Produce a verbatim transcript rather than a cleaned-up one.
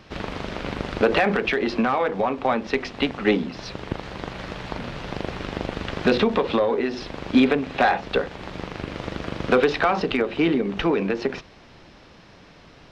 The temperature is now at one point six degrees. The superflow is even faster. The viscosity of helium two in this